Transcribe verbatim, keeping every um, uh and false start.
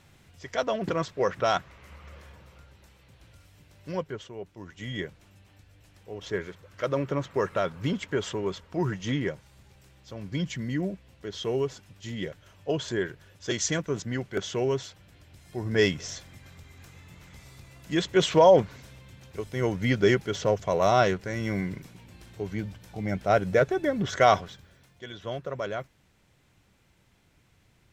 Se cada um transportar uma pessoa por dia, ou seja, cada um transportar vinte pessoas por dia, são vinte mil pessoas dia, ou seja, seiscentas mil pessoas por mês. E esse pessoal, eu tenho ouvido aí o pessoal falar, eu tenho ouvido comentário até dentro dos carros, que eles vão trabalhar